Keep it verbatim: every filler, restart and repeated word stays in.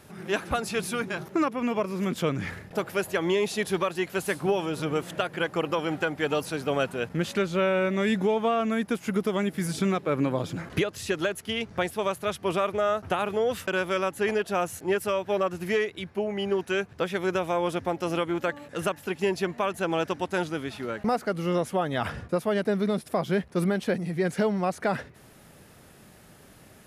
Jak pan się czuje? No na pewno bardzo zmęczony. To kwestia mięśni, czy bardziej kwestia głowy, żeby w tak rekordowym tempie dotrzeć do mety? Myślę, że no i głowa, no i też przygotowanie fizyczne na pewno ważne. Piotr Siedlecki, Państwowa Straż Pożarna, Tarnów. Rewelacyjny czas, nieco ponad dwie i pół minuty. To się wydawało, że pan to zrobił tak za pstryknięciem palcem, ale to potężny wysiłek. Maska dużo zasłania. Zasłania ten wygląd twarzy, to zmęczenie, więc hełm, maska.